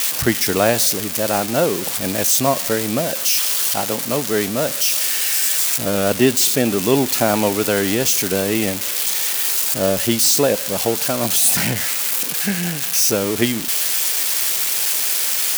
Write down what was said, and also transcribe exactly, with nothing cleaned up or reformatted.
Preacher Lastly that I know, and that's not very much. I don't know very much. Uh, I did spend a little time over there yesterday, and uh, he slept the whole time I was there. So he,